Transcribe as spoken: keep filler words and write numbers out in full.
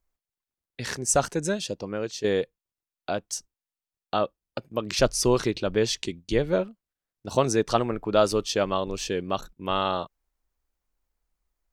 איך ניסחת את זה? שאת אומרת שאת את מרגישה צורך להתלבש כגבר? נכון? זה התחלנו מהנקודה הזאת שאמרנו שמה... מה...